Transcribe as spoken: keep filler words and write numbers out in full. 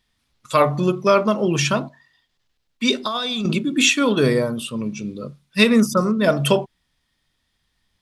farklılıklardan oluşan bir ayin gibi bir şey oluyor yani sonucunda. Her insanın yani top